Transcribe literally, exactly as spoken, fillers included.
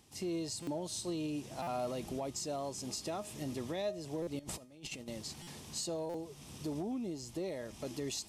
is mostly uh, like white cells and stuff, and the red is where the inflammation is. So the wound is there, but there's